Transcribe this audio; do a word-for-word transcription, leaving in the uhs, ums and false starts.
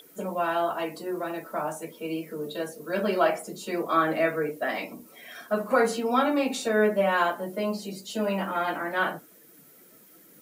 Once in a while, I do run across a kitty who just really likes to chew on everything. Of course, you want to make sure that the things she's chewing on are not